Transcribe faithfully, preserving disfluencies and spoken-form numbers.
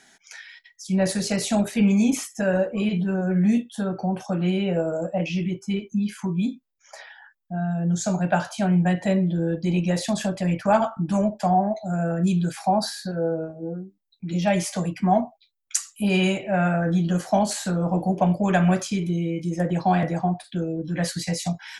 C'est une association féministe et de lutte contre les L G B T I-phobies. Nous sommes répartis en une vingtaine de délégations sur le territoire, dont en Île-de-France, déjà historiquement. Et l'Île-de-France regroupe en gros la moitié des, des adhérents et adhérentes de, de l'association.